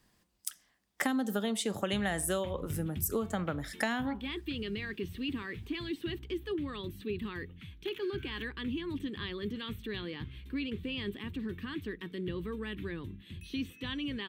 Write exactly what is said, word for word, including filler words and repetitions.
כמה דברים שיכולים לעזור ומצאו אותם במחקר. Forget being America's sweetheart, Taylor Swift is the world's sweetheart. Take a look at her on Hamilton Island in Australia, greeting fans after her concert at the Nova Red Room. She's stunning in that